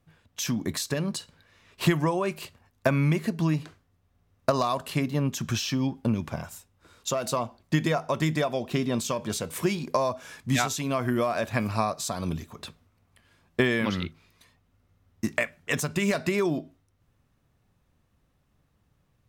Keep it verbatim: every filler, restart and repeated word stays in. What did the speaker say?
to extend, Heroic amicably allowed Cadian to pursue a new path. Så altså, det er der, og det er der, hvor Cadian så bliver sat fri, og vi ja. så senere hører, at han har signet med Liquid. Øhm, Måske. Altså, det her, det er jo...